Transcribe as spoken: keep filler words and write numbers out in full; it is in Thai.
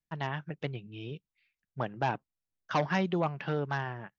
อะนะมันเป็นอย่างนี้เหมือนแบบเขาให้ดวงเธอมา